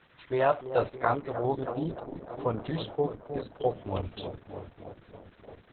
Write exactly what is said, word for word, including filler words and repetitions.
quert das ganze Ruhrgebiet von Duisburg bis Dortmund.